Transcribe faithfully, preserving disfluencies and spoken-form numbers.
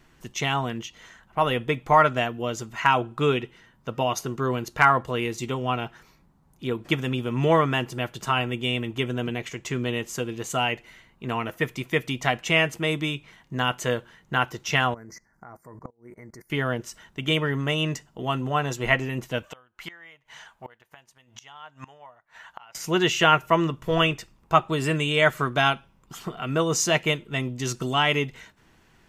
the challenge. Probably a big part of that was of how good the Boston Bruins power play is. You don't want to, you know, give them even more momentum after tying the game and giving them an extra two minutes so they decide, you know, on a fifty-fifty type chance maybe not to not to challenge uh, for goalie interference. The game remained one one as we headed into the third period, where defenseman John Moore uh, slid a shot from the point. Puck was in the air for about a millisecond, then just glided